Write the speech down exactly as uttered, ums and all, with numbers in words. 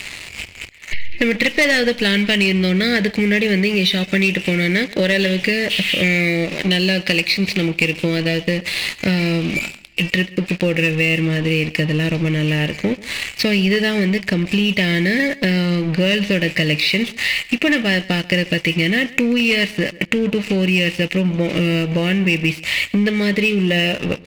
நம்ம ட்ரிப் ஏதாவது பிளான் பண்ணியிருந்தோம்னா அதுக்கு முன்னாடி வந்து இங்கே ஷாப் பண்ணிட்டு போனோன்னா ஓரளவுக்கு நல்ல கலெக்ஷன்ஸ் நமக்கு இருக்கும். அதாவது ட்ரிப்புக்கு போடுற வேர் மாதிரி இருக்கிறதெல்லாம் ரொம்ப நல்லாயிருக்கும். ஸோ இதுதான் வந்து கம்ப்ளீட்டான கேர்ள்ஸோட கலெக்ஷன்ஸ். இப்போ நான் பா பார்க்குறது பார்த்திங்கன்னா two years two to four years அப்புறம் பார்ன் பேபிஸ் இந்த மாதிரி உள்ள